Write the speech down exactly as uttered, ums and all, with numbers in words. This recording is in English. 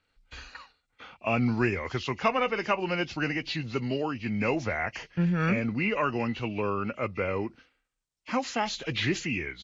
Unreal. So coming up in a couple of minutes, we're going to get you the More You Know Vac, mm-hmm. and we are going to learn about how fast a Jiffy is.